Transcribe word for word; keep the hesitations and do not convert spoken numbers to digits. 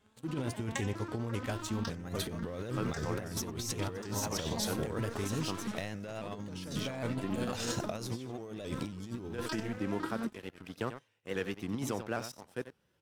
Ugyanezt történik a kommunikációban, nagyon l'élu démocrate et républicain, elle avait été mise en place en fait